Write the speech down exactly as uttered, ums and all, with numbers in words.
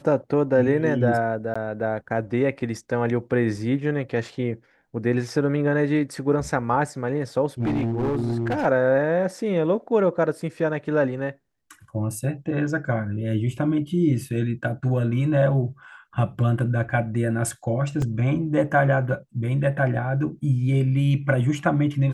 Tá toda ali, né, Isso. da, da, da cadeia que eles estão ali, o presídio, né, que acho que o deles, se eu não me engano, é de, de segurança máxima ali, é só os perigosos. Isso. Cara, é assim, é loucura o cara se enfiar naquilo ali, né? Com certeza, cara. E é justamente isso. Ele tatua ali, né, o, a planta da cadeia nas costas, bem detalhado, bem detalhado, e ele, para justamente